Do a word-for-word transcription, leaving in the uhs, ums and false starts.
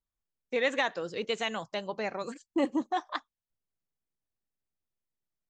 ¿Tienes gatos? Y te dice, no, tengo perros.